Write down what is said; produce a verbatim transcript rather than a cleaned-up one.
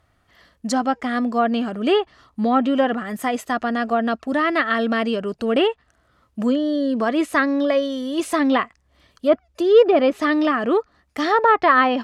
जब काम गर्नेहरूले मोड्युलर भान्सा स्थापना गर्न पुराना आलमारीहरू तोडे, भुइँभरि साङ्गलै साङ्गला। यति धेरै साङ्गलाहरू कहाँबाट आए?